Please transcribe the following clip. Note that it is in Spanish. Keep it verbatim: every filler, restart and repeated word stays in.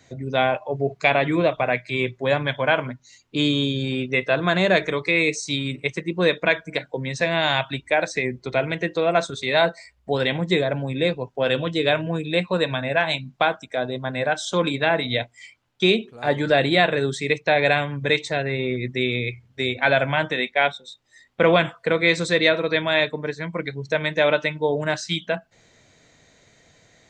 ayudar o buscar ayuda para que puedan mejorarme. Y de tal manera, creo que si este tipo de prácticas comienzan a aplicarse totalmente en toda la sociedad, podremos llegar muy lejos, podremos llegar muy lejos de manera empática, de manera solidaria, que Claro. ayudaría a reducir esta gran brecha de, de, de alarmante de casos. Pero bueno, creo que eso sería otro tema de conversación porque justamente ahora tengo una cita